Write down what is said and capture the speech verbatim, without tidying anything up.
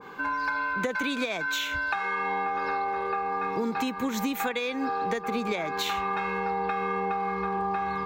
de trilleig. Un tipus diferent de trilleig.